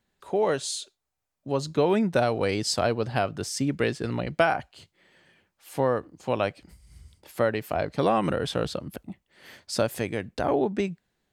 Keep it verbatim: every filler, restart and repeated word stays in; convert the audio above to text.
course was going that way, so I would have the C brace in my back for for like thirty-five kilometers or something. So I figured that would be